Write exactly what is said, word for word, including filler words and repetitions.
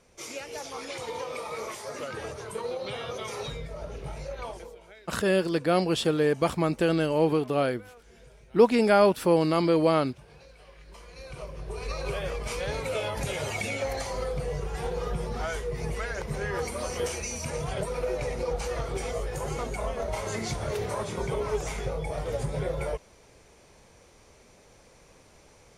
אחר לגמרי של בחמן טרנר Overdrive. Looking out for number one.